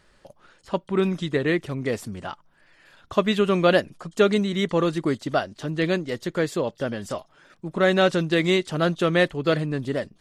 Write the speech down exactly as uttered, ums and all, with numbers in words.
섣부른 기대를 경계했습니다. 커비 조정관은 극적인 일이 벌어지고 있지만 전쟁은 예측할 수 없다면서 우크라이나 전쟁이 전환점에 도달했는지는